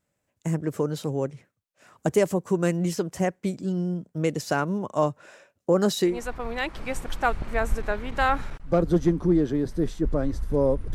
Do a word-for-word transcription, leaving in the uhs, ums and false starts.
at han blev fundet så hurtigt. Og derfor kunne man ligesom tage bilen med det samme og undersøge. Nie zapominajcie, jest to kształt gwiazdy Dawida. Bardzo dziękuję, że jesteście państwo